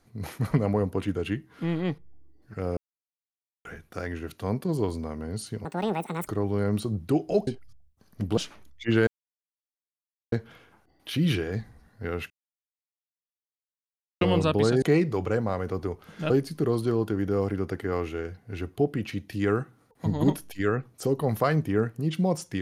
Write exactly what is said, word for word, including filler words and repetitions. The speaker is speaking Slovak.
na mojom počítači. Mm-hmm. Uh, takže v tomto zozname si otvorím vec a naskrolujem sa do ok. Čiže čiže Jožko, Blade, dobre, máme to tu. Blade si tu rozdelil tie videohry do takého, že, že popiči tier, uh-huh. good tier, celkom fine tier, nič moc tier.